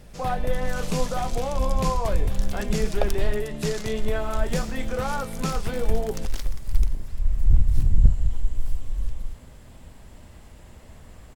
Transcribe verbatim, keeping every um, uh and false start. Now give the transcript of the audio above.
Полезу домой, не жалейте меня, я прекрасно живу.